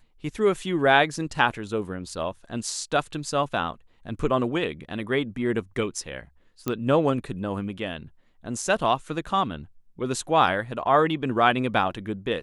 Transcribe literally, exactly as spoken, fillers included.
He threw a few rags and tatters over himself, and stuffed himself out, and put on a wig and a great beard of goat's hair, so that no one could know him again, and set off for the common, where the squire had already been riding about a good bit.